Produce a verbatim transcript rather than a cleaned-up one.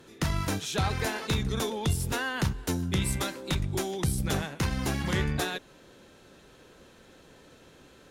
Жалко и грустно в письмах их устно. Мы